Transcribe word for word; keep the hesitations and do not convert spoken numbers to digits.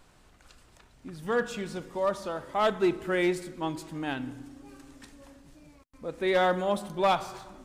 These virtues, of course, are hardly praised amongst men, but they are most blessed